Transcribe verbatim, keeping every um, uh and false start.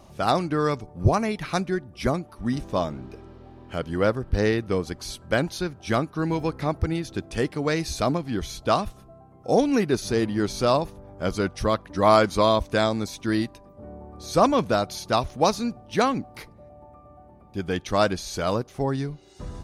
founder of one eight hundred junk refund. Have you ever paid those expensive junk removal companies to take away some of your stuff? Only to say to yourself, as a truck drives off down the street, some of that stuff wasn't junk. Did they try to sell it for you?